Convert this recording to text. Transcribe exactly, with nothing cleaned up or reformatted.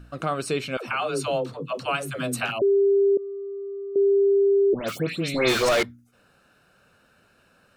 a conversation of how this all pl- applies to mentality. Yeah, pitching is like